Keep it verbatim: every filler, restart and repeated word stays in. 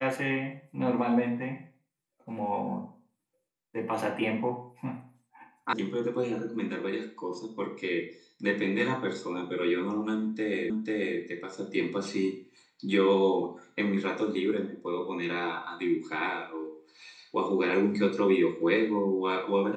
hace normalmente como de pasatiempo? Siempre te podría recomendar varias cosas porque depende de la persona, pero yo normalmente de, de pasatiempo así, yo en mis ratos libres me puedo poner a, a dibujar o, o a jugar algún que otro videojuego o a, o a ver